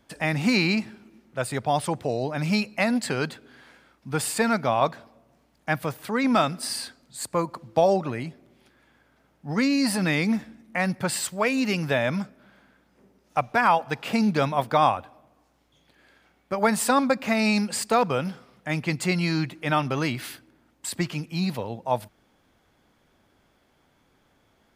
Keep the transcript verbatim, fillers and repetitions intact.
And he, that's the Apostle Paul, and he entered the synagogue and for three months spoke boldly, reasoning and persuading them about the kingdom of God. But when some became stubborn and continued in unbelief, speaking evil of